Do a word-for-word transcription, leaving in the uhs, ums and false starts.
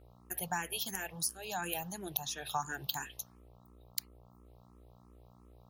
بعدی که در روزهای آینده منتشر خواهم کرد.